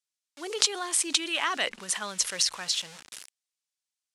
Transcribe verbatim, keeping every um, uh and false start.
When did you last see Judy Abbott? Was Helen's first question.